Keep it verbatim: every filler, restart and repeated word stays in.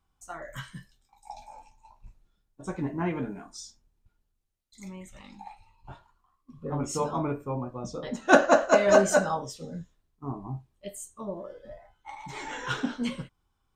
Sorry. It's like an, not even an ounce. Amazing. I'm gonna fill. I'm gonna fill my glass up. I barely smell the store. Oh. It's oh.